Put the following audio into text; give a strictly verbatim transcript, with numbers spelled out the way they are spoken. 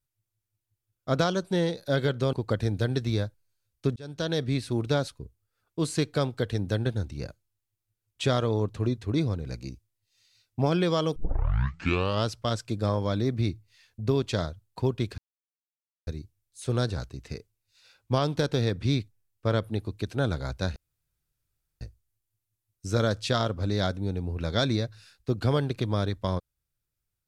عدالت نے اگر دونوں کو کٹھن دنڈ دیا تو جنتا نے بھی سورداس کو اس سے کم کٹھن دنڈ نہ دیا۔ چاروں اور تھوڑی تھوڑی ہونے لگی۔ محلے والوں کو آس پاس کے گاؤں والے بھی دو چار کھوٹی کھری سنا جاتے تھے۔ مانگتا تو ہے بھیک، پر اپنے کو کتنا لگاتا ہے۔ ذرا چار بھلے آدمیوں نے منہ لگا لیا تو گھمنڈ کے مارے پاؤں